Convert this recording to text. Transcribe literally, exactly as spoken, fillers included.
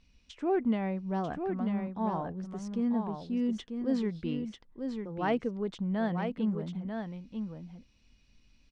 Extraordinary relic Extraordinary among all relic was the skin of a huge lizard beast, the like of which none in England had.